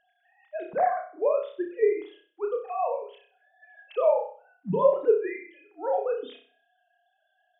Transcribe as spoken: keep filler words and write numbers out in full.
And that was the case with the blows. So, blows of these Romans.